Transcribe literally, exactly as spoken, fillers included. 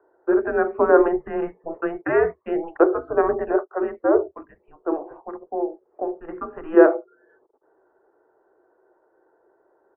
voy a tener solamente punto de interés, que en mi caso solamente las cabezas, porque si usamos el cuerpo completo sería